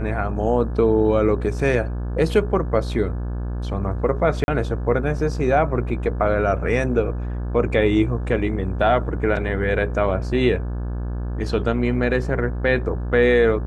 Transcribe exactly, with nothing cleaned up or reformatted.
maneja moto o a lo que sea. Eso es por pasión. Eso no es por pasión, eso es por necesidad, porque hay que pagar el arriendo, porque hay hijos que alimentar, porque la nevera está vacía. Eso también merece respeto, pero